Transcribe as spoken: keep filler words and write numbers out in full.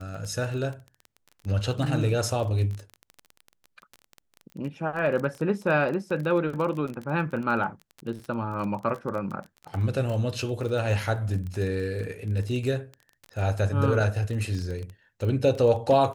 سهله، وماتشاتنا احنا اللي مم. جايه صعبه جدا. مش عارف، بس لسه لسه الدوري برضو انت فاهم في الملعب، لسه ما ما خرجش ورا الملعب. عامه هو ماتش بكره ده هيحدد آه، النتيجه بتاعت الدوري اه هت- هتمشي ازاي. طب انت توقعك